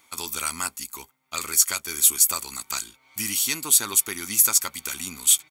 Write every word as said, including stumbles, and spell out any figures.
dramático al rescate de su estado natal. Dirigiéndose a los periodistas capitalinos,